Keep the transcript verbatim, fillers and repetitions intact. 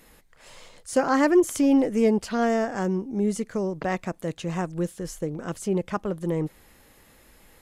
So I haven't seen the entire um, musical backup that you have with this thing. I've seen a couple of the names.